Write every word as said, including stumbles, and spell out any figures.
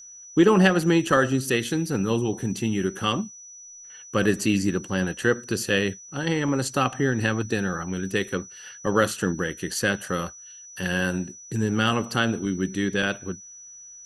We don't have as many charging stations, and those will continue to come. But it's easy to plan a trip to say, I am going to stop here and have a dinner. I'm going to take a, a restroom break, et cetera. And in the amount of time that we would do that would